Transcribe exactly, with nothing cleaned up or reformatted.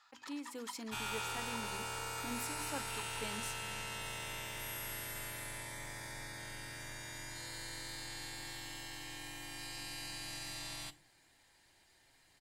थामथि जौसिन बिजिरसालिनि मोनसे साबजेक्ट बेन्च